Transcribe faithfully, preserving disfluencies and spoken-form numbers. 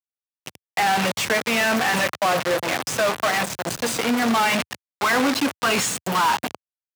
and the trivium and the quadrivium. So, for instance, just in your mind, where would you place Latin?